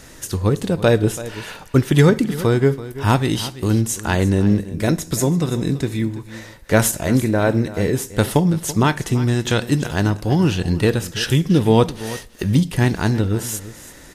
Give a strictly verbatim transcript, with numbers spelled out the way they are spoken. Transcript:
dass du heute dabei bist. Und für die heutige Folge habe ich uns einen ganz besonderen Interviewgast eingeladen. Er ist Performance Marketing Manager in einer Branche, in der das geschriebene Wort wie kein anderes